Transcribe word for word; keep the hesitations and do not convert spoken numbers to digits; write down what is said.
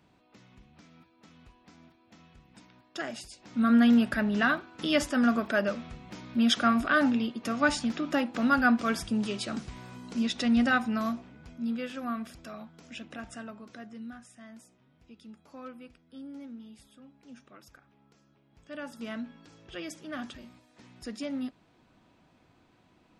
Cześć, mam na imię Kamila i jestem logopedą. Mieszkam w Anglii i to właśnie tutaj pomagam polskim dzieciom. Jeszcze niedawno nie wierzyłam w to, że praca logopedy ma sens w jakimkolwiek innym miejscu niż Polska. Teraz wiem, że jest inaczej. Codziennie